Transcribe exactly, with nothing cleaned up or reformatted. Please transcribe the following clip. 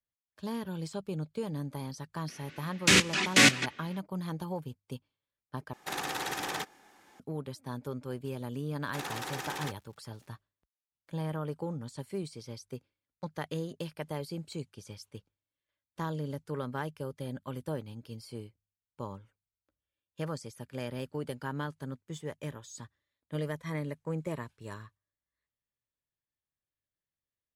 Claire oli sopinut työnantajansa kanssa, että hän voi tulla tallille aina kun häntä huvitti, vaikka uudestaan tuntui vielä liian aikaiselta ajatukselta. Claire oli kunnossa fyysisesti, mutta ei ehkä täysin psyykkisesti. Tallille tulon vaikeuteen oli toinenkin syy, Paul. Hevosissa Claire ei kuitenkaan malttanut pysyä erossa. Ne olivat hänelle kuin terapiaa.